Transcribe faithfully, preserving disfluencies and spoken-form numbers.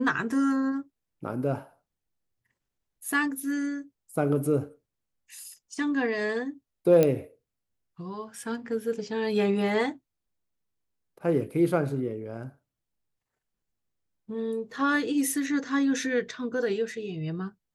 男的，男的，三个字，三个字，香港人。对，哦，三个字的香港演员。他也可以算是演员。嗯，他意思是他又是唱歌的，又是演员吗？